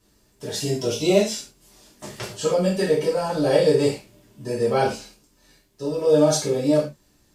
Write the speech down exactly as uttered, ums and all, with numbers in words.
trescientos diez. Solamente le queda la L D de Deval. Todo lo demás que venía